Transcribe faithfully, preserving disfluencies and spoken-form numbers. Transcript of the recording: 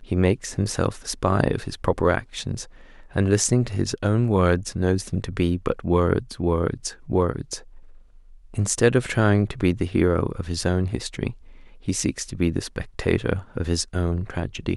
He makes himself the spy of his proper actions, and listening to his own words knows them to be but words, words, words. Instead of trying to be the hero of his own history, he seeks to be the spectator of his own tragedy.